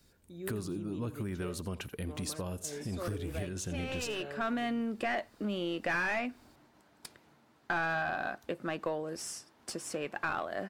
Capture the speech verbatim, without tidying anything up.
Because luckily there was a bunch of empty spots, including his, and he just... Hey, come and get me, guy. Uh, if my goal is to save Alice.